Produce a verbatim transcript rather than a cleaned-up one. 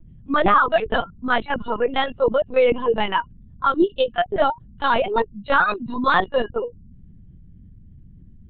मला आवडतं माझ्या भावंडांसोबत वेळ घालवायला. आम्ही एकत्र कायम जाम धमाल करतो.